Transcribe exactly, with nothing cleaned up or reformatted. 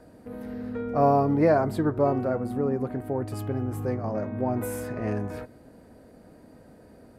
Um, yeah, I'm super bummed. I was really looking forward to spinning this thing all at once, and